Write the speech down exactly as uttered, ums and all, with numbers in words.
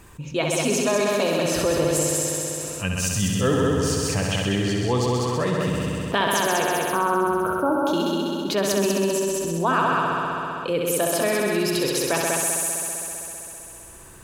Yes, he's very famous for this. And Steve Irwin's catchphrase was crikey. That's right. Um, crikey just means wow. It's a term used to express